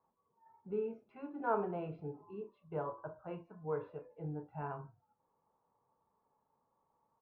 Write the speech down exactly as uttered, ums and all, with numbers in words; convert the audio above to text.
These two denominations each built a place of worship in the town.